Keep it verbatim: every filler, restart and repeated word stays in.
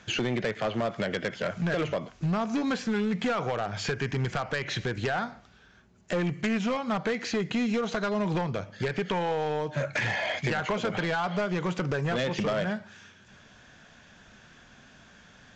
σου δίνει και τα υφασμάτινα και τέτοια. Ναι. Τέλος πάντων. Να δούμε στην ελληνική αγορά σε τι τιμή θα παίξει, παιδιά. Ελπίζω να παίξει εκεί γύρω στα εκατόν ογδόντα. Γιατί το διακόσια τριάντα, διακόσια τριάντα εννιά ναι, πόσο είναι.